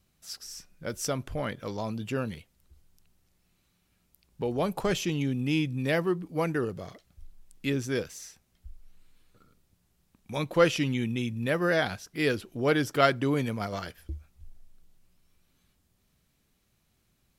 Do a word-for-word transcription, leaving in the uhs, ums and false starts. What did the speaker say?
at some point along the journey. But one question you need never wonder about is this. One question you need never ask is, what is God doing in my life?